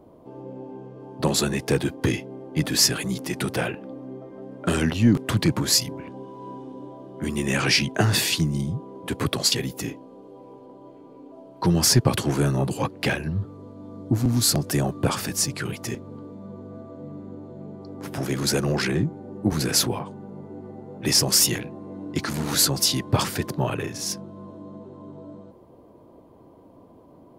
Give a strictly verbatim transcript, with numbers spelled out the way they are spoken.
dans un état de paix et de sérénité totale. Un lieu où tout est possible, une énergie infinie de potentialité. Commencez par trouver un endroit calme où vous vous sentez en parfaite sécurité. Vous pouvez vous allonger ou vous asseoir. L'essentiel est que vous vous sentiez parfaitement à l'aise.